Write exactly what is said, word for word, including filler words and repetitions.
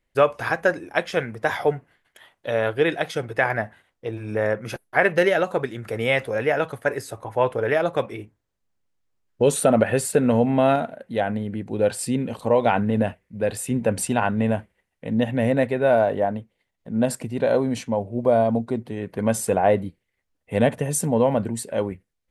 بالظبط، حتى الاكشن بتاعهم آه، غير الاكشن بتاعنا. ال- مش عارف ده ليه علاقه بالامكانيات، ولا ليه علاقه بفرق الثقافات، ولا ليه علاقه بايه. بص انا بحس ان هما يعني بيبقوا دارسين اخراج عننا، دارسين تمثيل عننا. ان احنا هنا كده يعني الناس كتيرة قوي مش موهوبة، ممكن ت- تمثل عادي. هناك تحس الموضوع مدروس قوي.